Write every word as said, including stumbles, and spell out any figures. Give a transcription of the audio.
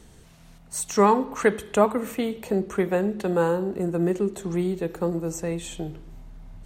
Strong cryptography can prevent a man in the middle to read a conversation.